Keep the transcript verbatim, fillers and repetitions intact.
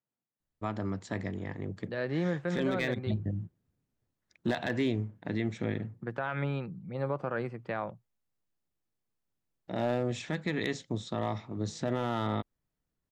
بعد ما اتسجن يعني وكده. ده قديم الفيلم ده فيلم ولا جامد جديد؟ جدا. لا قديم قديم شوية. بتاع مين مين البطل الرئيسي بتاعه؟ أه مش فاكر اسمه الصراحة، بس أنا